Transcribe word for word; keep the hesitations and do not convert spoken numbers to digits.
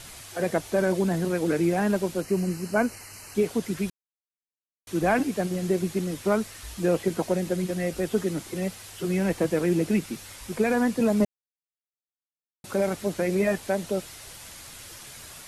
para captar algunas irregularidades en la corporación municipal que justifica natural y también déficit mensual de doscientos cuarenta millones de pesos que nos tiene sumido en esta terrible crisis. Y claramente la, la responsabilidad es tanto